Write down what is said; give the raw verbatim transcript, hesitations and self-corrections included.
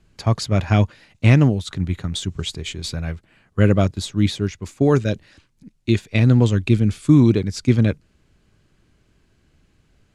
talks about how animals can become superstitious. And I've read about this research before that if animals are given food and it's given at